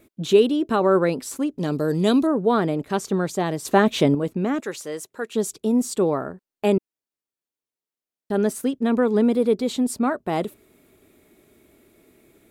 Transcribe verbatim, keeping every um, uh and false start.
J D Power ranks Sleep Number number one in customer satisfaction with mattresses purchased in-store. And on the Sleep Number limited edition smart bed